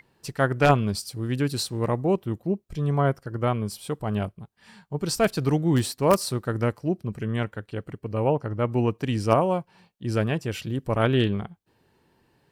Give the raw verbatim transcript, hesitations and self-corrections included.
как данность. Вы ведете свою работу, и клуб принимает как данность, все понятно. Но представьте другую ситуацию, когда клуб, например, как я преподавал, когда было три зала, и занятия шли параллельно.